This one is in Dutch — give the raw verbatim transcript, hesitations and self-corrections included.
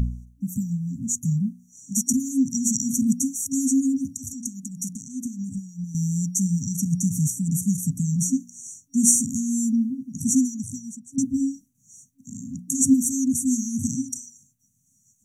De vrouw is dan de trein over alternatief nemen. Toch niet altijd de uitdaging het alternatief is voor de vliegvakantie. Dus um, gezien aan de grijze klippen, uh, kies maar veilig voor je eigen auto.